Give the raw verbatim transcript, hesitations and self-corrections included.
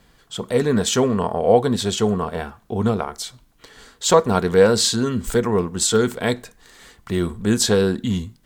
som alle nationer og organisationer er underlagt. Sådan har det været siden Federal Reserve Act blev vedtaget i